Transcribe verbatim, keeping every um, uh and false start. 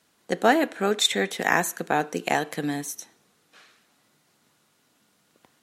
The boy approached her to ask about the alchemist.